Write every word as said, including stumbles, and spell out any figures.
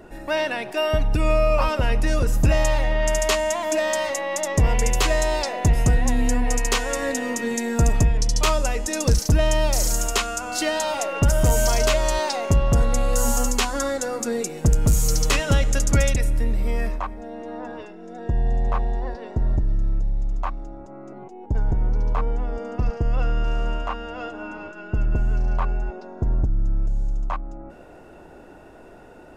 When I come through, all I do is flex, flex, want me flex. Money on my mind over you. All I do is flex, check on my neck. Money on my mind over you. Feel like the greatest in here.